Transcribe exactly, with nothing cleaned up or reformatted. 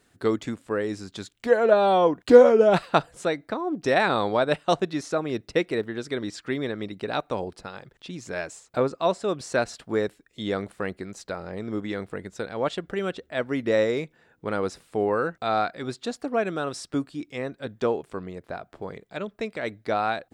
go-to phrase is just, get out, get out. It's like, calm down. Why the hell did you sell me a ticket if you're just going to be screaming at me to get out the whole time? Jesus. I was also obsessed with Young Frankenstein, the movie Young Frankenstein. I watched it pretty much every day when I was four. Uh, it was just the right amount of spooky and adult for me at that point. I don't think I got